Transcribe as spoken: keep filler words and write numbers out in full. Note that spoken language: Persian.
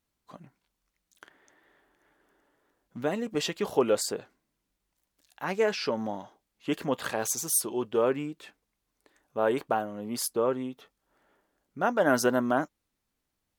کنیم. ولی به شکل خلاصه اگر شما یک متخصص سئو دارید و یک برنامه‌نویس دارید، من به نظر من